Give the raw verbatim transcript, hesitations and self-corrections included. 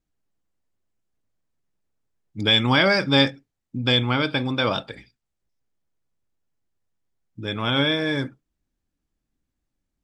De nueve, de, de nueve tengo un debate. De nueve,